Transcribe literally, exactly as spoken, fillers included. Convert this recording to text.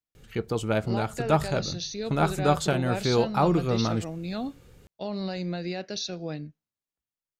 Begrip als wij vandaag de dag hebben. Vandaag de dag zijn er veel oudere manuscripten.